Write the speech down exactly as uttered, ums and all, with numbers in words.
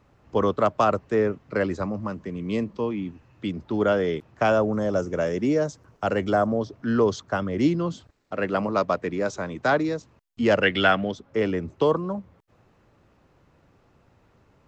Por otra parte, realizamos mantenimiento y pintura de cada una de las graderías, arreglamos los camerinos, arreglamos las baterías sanitarias y arreglamos el entorno.